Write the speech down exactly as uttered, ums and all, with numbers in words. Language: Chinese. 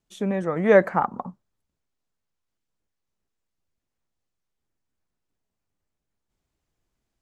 是那种月卡吗？